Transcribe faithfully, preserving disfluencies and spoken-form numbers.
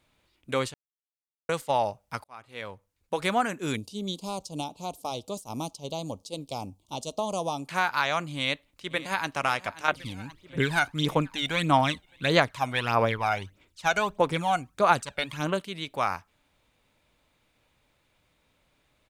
โดยใช้ Waterfall Aqua Tail โปเกมอนอื่นๆที่มีธาตุชนะธาตุไฟก็สามารถใช้ได้หมดเช่นกันอาจจะต้องระวังท่า Iron Head ที่เป็นท่าอันตรายกับธาตุหินหรือหากมีคนตีด้วยน้อยและอยากทำเวลาไวๆ Shadow Pokemon ก็อาจจะเป็นทางเลือกที่ดีกว่า